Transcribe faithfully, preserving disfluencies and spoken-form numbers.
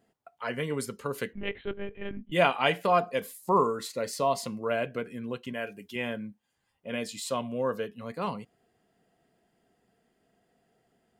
I think it was the perfect mix of it. And yeah, I thought at first I saw some red, but in looking at it again, and as you saw more of it, you're like, oh,